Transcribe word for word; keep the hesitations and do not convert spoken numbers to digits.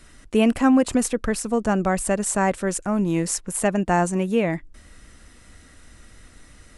The income which Mister Percival Dunbar set aside for his own use was seven thousand a year.